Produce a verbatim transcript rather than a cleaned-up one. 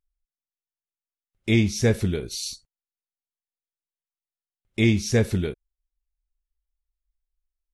Acephalous. Acephalous.